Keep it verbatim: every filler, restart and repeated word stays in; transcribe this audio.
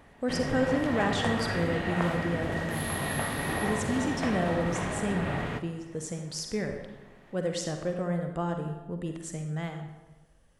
For supposing the rational spirit be the idea of matter, it is easy to know what is the same man be the same spirit, whether separate or in a body, will be the same man.